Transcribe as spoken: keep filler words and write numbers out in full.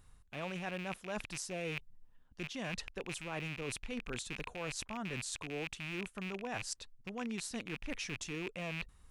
I only had enough left to say, "The gent that was writing those papers to the correspondence school to you from the West, the one you sent your picture to, and